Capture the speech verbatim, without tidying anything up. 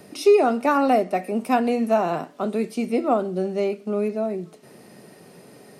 Trio'n galed ac yn canu'n dda, ond wyt ti ddim ond yn ddeg mlwydd oed.